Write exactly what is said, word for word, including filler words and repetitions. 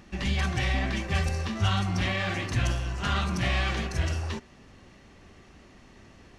The Americas, America, America.